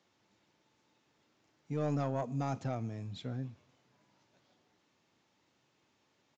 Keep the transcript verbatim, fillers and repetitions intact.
You all know what metta means, right?